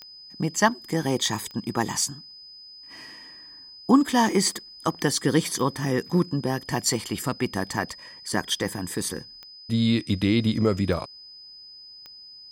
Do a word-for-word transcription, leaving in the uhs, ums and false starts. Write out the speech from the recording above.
mitsamt Gerätschaften überlassen. Unklar ist, ob das Gerichtsurteil Gutenberg tatsächlich verbittert hat, sagt Stefan Füssel. Die Idee, die immer wieder